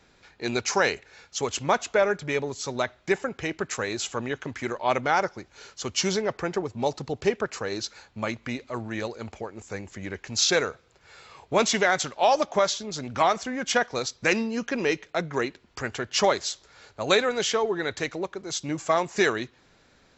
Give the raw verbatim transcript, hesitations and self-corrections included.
in the tray. So it's much better to be able to select different paper trays from your computer automatically. So choosing a printer with multiple paper trays might be a real important thing for you to consider. Once you've answered all the questions and gone through your checklist, then you can make a great printer choice. Now later in the show, we're going to take a look at this newfound theory